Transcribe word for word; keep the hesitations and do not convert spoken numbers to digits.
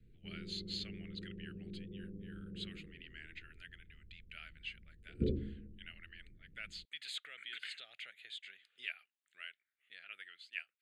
was someone is going to be your multi your your social media manager, and they're going to do a deep dive and shit like that. You know what I mean? Like that's. Need to scrub your Star Trek history. Yeah. Right. Yeah. I don't think it was. Yeah.